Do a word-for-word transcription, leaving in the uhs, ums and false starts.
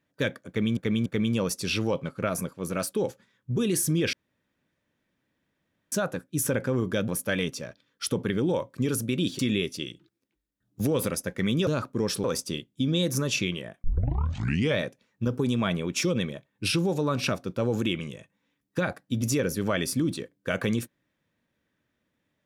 как окаменелости животных разных возрастов, были смешаны в тридцатых и сороковых годах столетия, что привело к неразберихе десятилетий. Возраст окаменелых прошлостей имеет значение, влияет на понимание учеными живого ландшафта того времени, как и где развивались люди, как они